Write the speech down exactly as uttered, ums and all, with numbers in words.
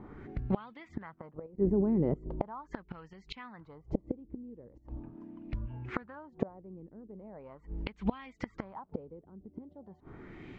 While this method raises awareness, it also poses challenges to city commuters. For those driving in urban areas, it's wise to stay updated on potential dis-